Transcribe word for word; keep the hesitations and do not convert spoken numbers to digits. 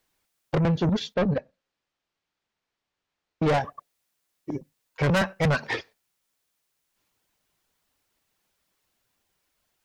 Permen Sugus tau nggak? Iya, i- karena enak.